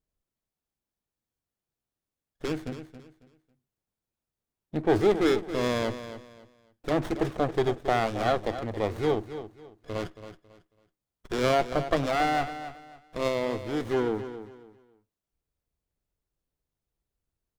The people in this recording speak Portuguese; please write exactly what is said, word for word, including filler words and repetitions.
Sim, sim. Inclusive, é, tem um tipo de conteúdo que está em alta aqui no Brasil, é, é acompanhar é, vídeo